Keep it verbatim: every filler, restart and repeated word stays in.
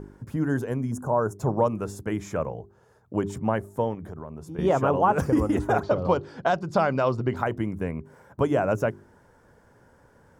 computers in these cars to run the space shuttle, which my phone could run the space yeah, shuttle. Yeah, my watch could run the yeah, space shuttle. But at the time, that was the big hyping thing. But yeah, that's like